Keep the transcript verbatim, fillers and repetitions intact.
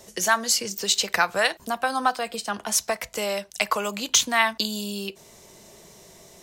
Zamysł jest dość ciekawy. Na pewno ma to jakieś tam aspekty ekologiczne i